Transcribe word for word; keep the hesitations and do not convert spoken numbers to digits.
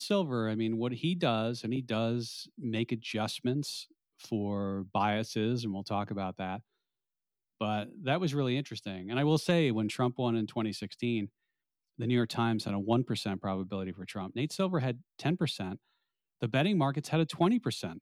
Silver, I mean, what he does, and he does make adjustments for biases, and we'll talk about that. But that was really interesting. And I will say, when Trump won in twenty sixteen, the New York Times had a one percent probability for Trump. Nate Silver had ten percent. The betting markets had a twenty percent